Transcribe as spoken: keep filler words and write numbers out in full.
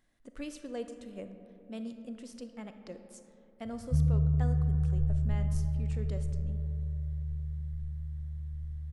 The priest related to him many interesting anecdotes and also spoke eloquently of man's future destiny.